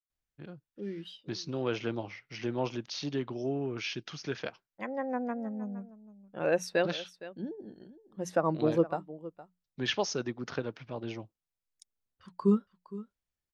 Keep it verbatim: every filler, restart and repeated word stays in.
Et, heu, Oui. mais sinon, ouais, je les mange. Je les mange les petits, les gros, heu, je sais tous les faire. Niam niam niam niam niam niam niam. On va se faire mmh, on va se faire un bon Ouais. repas. Mais je pense ça dégoûterait la plupart des gens. Pourquoi?